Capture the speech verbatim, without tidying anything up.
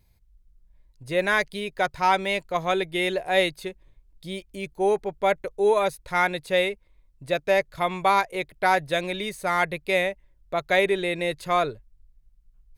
जेना कि कथामे कहल गेल अछि कि इकोप पट ओ स्थान छै जतय खम्बा एकटा जङ्गली साढ़केँ पकड़ि लेने छल।